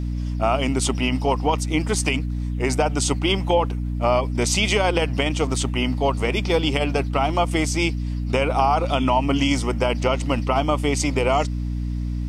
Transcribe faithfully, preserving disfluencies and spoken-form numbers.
uh, in the Supreme Court. What's interesting is that the Supreme Court, uh, the C J I-led bench of the Supreme Court very clearly held that prima facie there are anomalies with that judgment. Prima facie there are